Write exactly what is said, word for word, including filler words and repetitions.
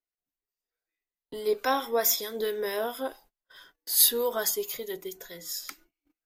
Les paroissiens demeurent sourds à ces cris de détresse.